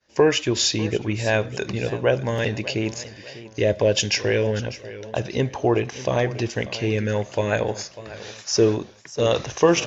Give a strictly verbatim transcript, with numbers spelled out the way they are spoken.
First, you'll see that we have the, you know, the red line indicates the Appalachian Trail, and I've, I've imported five different K M L files. So uh, the first